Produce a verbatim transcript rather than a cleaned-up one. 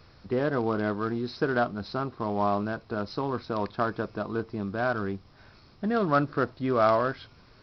dead or whatever, and you just sit it out in the sun for a while, and that uh, solar cell will charge up that lithium battery, and it'll run for a few hours.